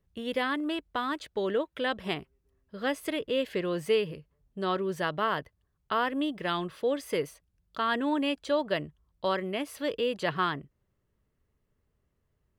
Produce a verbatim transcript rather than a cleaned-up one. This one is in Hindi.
ईरान में पाँच पोलो क्लब हैं, ग़स्र ए फ़िरोज़ेह, नौरूज़ाबाद, आर्मी ग्राउंड फ़ोर्सेस, क़ानून ए चोगन और नेस्फ़ ए जहान।